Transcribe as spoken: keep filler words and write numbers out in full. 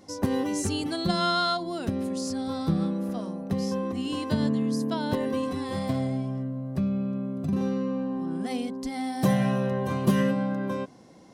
He's seen the law work for some folks and leave others far behind. We'll lay it down.